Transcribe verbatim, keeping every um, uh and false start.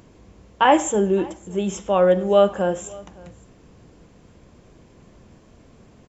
I salute these foreign workers